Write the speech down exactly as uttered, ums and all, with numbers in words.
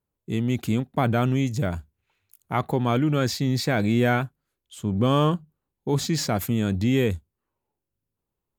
èmi kì í pàdánù ìjà. Akọ màálù náà sì ń ṣàríyá, ṣùgbọ́n ó sì ṣàfihàn díẹ̀.